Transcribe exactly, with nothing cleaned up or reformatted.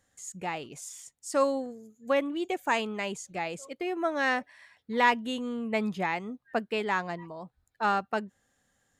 guys. So, when we define nice guys, ito yung mga laging nandyan pag kailangan mo. Uh, pag